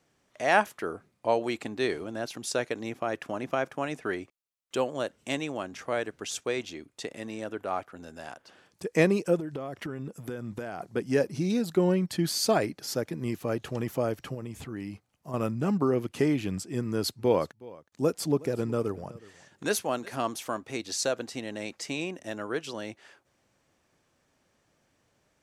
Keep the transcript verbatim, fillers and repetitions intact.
After, all we can do, and that's from Second Nephi twenty-five twenty-three, don't let anyone try to persuade you to any other doctrine than that. To any other doctrine than that. But yet he is going to cite Second Nephi twenty-five twenty-three on a number of occasions in this book. Let's look at another one. This one comes from pages seventeen and eighteen, and originally